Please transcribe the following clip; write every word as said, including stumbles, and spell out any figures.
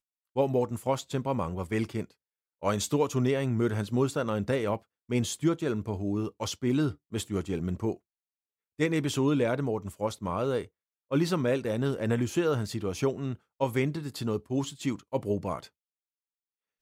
hvor Morten Frosts temperament var velkendt, og i en stor turnering mødte hans modstander en dag op med en styrthjelm på hovedet og spillede med styrthjelmen på. Den episode lærte Morten Frost meget af, og ligesom med alt andet analyserede han situationen og vendte det til noget positivt og brugbart.